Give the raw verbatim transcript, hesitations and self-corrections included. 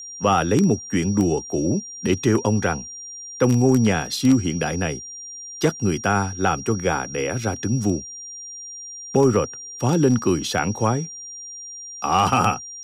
và lấy một chuyện đùa cũ để trêu ông rằng trong ngôi nhà siêu hiện đại này, chắc người ta làm cho gà đẻ ra trứng vuông. Poirot phá lên cười sảng khoái. À,